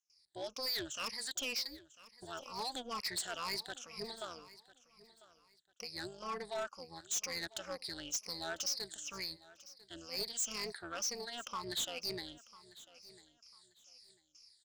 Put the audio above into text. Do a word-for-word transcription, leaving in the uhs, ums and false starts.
boldly and without hesitation, while all the watchers had eyes but for him alone. The young Lord of Arkle walked straight up to Hercules, the largest of the three, and laid his hand caressingly upon the shaggy mane.